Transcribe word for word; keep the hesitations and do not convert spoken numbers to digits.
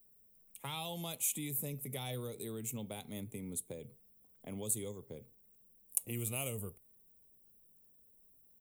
How much do you think the guy who wrote the original Batman theme was paid? And was he overpaid? He was not overpaid.